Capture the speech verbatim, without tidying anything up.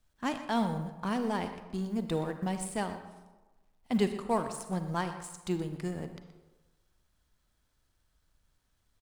I own I like being adored myself, and of course one likes doing good.